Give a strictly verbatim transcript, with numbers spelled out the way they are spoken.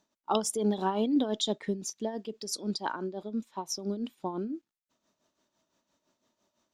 Aus den Reihen deutscher Künstler gibt es unter anderem Fassungen von